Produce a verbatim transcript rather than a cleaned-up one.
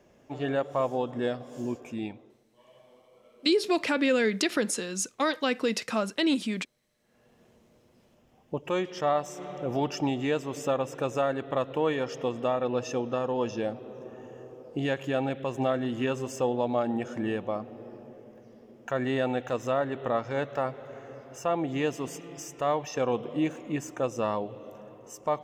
These vocabulary differences aren't likely to cause any huge. У той час вучні Єзуса розказали про те, що здарилося в дорозі, і як вони познали Єзуса у ламанні хліба. Коли вони казали про це, сам Єзус став серед їх і сказав: